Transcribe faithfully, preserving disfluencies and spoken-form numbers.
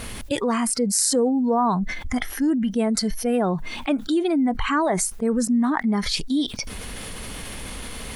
It lasted so long that food began to fail, and even in the palace there was not enough to eat.